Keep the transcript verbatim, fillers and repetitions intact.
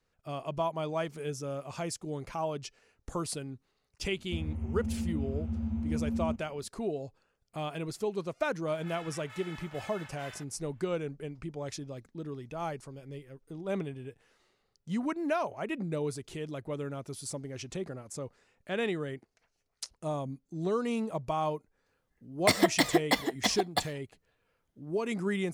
uh, about my life as a, a high school and college person taking Ripped Fuel because I thought that was cool. Uh, and it was filled with ephedra, and that was like giving people heart attacks, and it's no good. And, and people actually like literally died from that, and they eliminated it. You wouldn't know. I didn't know as a kid, like whether or not this was something I should take or not. So at any rate, um, learning about what you should take, what you shouldn't take, what ingredients